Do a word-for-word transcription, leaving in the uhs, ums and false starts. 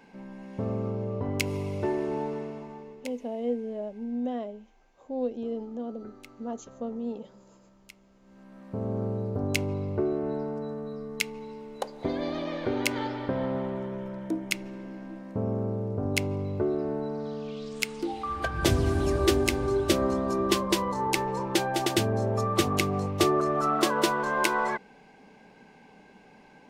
Later is May, who is not much for me.